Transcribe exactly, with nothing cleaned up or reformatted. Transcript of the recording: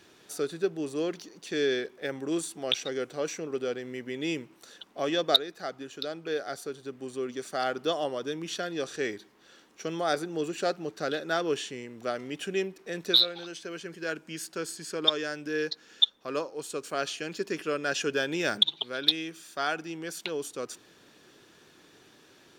اساتید بزرگ که امروز ما شاگردهاشون رو داریم میبینیم، آیا برای تبدیل شدن به اساتید بزرگ فردا آماده میشن یا خیر؟ چون ما از این موضوع شاید مطلع نباشیم و میتونیم انتظاری نداشته باشیم که در بیست تا سی سال آینده حالا استاد فرشیان که تکرار نشدنی هن، ولی فردی مثل استاد